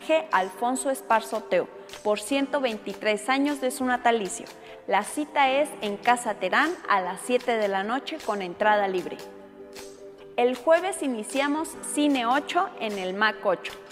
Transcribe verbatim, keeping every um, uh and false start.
Alfonso Esparza Oteo, por ciento veintitrés años de su natalicio. La cita es en Casa Terán a las siete de la noche con entrada libre. El jueves iniciamos Cine ocho en el M A C ocho.